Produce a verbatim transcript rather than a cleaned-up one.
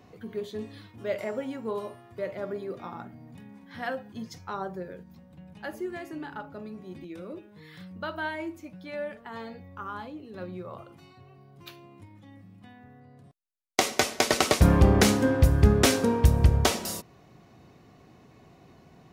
precaution wherever you go, wherever you are. Help each other. I'll see you guys in my upcoming video. Bye bye, take care, and I love you all.